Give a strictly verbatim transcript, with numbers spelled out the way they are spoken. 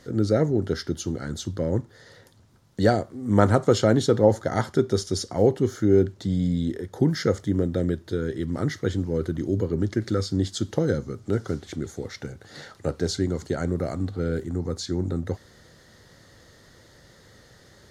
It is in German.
eine Servo-Unterstützung einzubauen. Ja, man hat wahrscheinlich darauf geachtet, dass das Auto für die Kundschaft, die man damit äh, eben ansprechen wollte, die obere Mittelklasse, nicht zu teuer wird, ne, könnte ich mir vorstellen. Und hat deswegen auf die ein oder andere Innovation dann doch